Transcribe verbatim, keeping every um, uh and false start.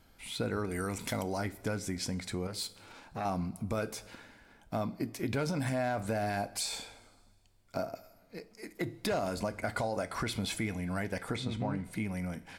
said earlier, kind of life does these things to us. Um, but um, it, it doesn't have that, uh, it, it does, like I call it that Christmas feeling, right? That Christmas mm-hmm. morning feeling. Like